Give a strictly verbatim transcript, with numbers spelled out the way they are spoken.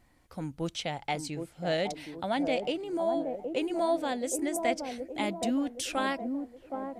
kombucha, as you've heard. I wonder any more, any more of our listeners that uh, do try